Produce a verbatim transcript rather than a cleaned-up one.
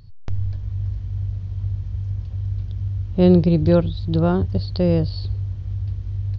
энгри бердс два стс